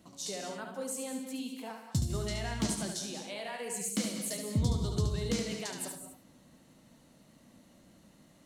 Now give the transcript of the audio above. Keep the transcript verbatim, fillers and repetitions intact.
C'era una poesia antica, non era nostalgia, era resistenza in un mondo dove l'eleganza